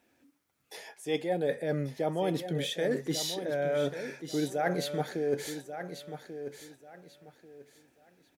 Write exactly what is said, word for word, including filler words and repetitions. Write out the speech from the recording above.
Sehr gerne. Ähm, ja, moin, ich bin Michel. Ich äh, würde sagen, ich mache, würde sagen, ich mache, würde sagen, ich mache